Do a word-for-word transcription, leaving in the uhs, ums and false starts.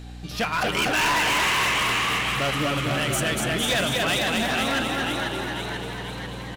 Charlie Money! About to run the next, you gotta fight.